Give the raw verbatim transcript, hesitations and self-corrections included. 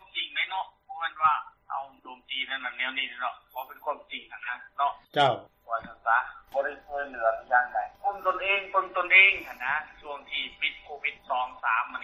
จริงไหมเนาะเพราะว่าเอาดวงจีนนั่นมันแนวนี้เนาะเพราะเป็นความจริงนะเนาะเจ้าว่าจังซะบ่ได้ช่วยเหลืออย่างใดคนตนเองคนตนเองนะช่วงที่ปิดโควิด สอง สาม